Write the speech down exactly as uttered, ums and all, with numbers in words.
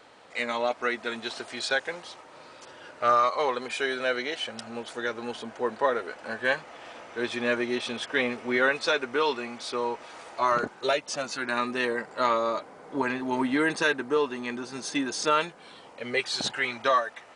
and I'll operate that in just a few seconds. Uh, oh, let me show you the navigation. I almost forgot the most important part of it. Okay, there's your navigation screen. We are inside the building, so our light sensor down there, uh, when, it, when you're inside the building and doesn't see the sun, it makes the screen dark.